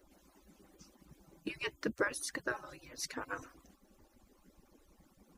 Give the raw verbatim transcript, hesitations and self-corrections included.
You get the burst because I know you just kind of